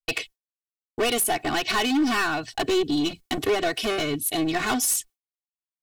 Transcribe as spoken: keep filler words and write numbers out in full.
like, wait a second, like, how do you have a baby and three other kids and your house